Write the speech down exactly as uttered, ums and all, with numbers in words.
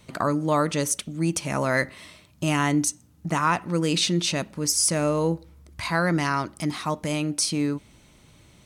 our largest retailer. And that relationship was so paramount in helping to